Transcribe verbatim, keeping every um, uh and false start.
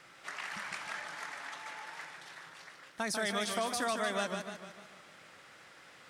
Thanks very much, folks. You're all very welcome.